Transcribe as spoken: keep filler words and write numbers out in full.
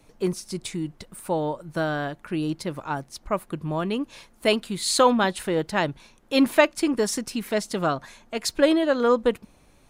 Institute for the Creative Arts. Prof, good morning. Thank you so much for your time. Infecting the City Festival. Explain it a little bit